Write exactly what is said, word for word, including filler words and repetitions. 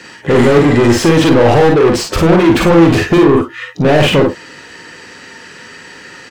and made the decision to hold its twenty twenty-two National